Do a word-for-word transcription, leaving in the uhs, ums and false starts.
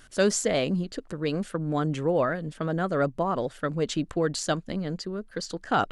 So saying, he took the ring from one drawer and from another a bottle from which he poured something into a crystal cup.